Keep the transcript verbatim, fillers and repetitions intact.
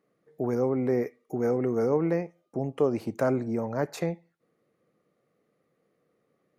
w w w punto digital guion h